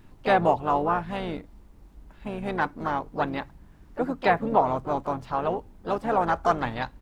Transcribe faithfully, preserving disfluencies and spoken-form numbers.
แกบอกเราว่าให้ให้ให้นัดมาวันเนี้ยก็คือแกเพิ่งบอกเราเราตอนเช้าแล้วแล้วให้เรานัดตอนไหนอะ